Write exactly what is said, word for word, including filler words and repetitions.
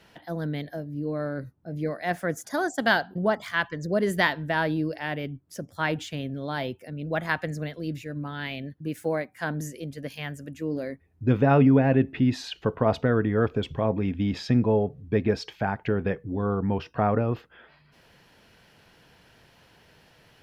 element of your of your efforts. Tell us about what happens. What is that value added supply chain like? I mean, what happens when it leaves your mine before it comes into the hands of a jeweler? The value added piece for Prosperity Earth is probably the single biggest factor that we're most proud of.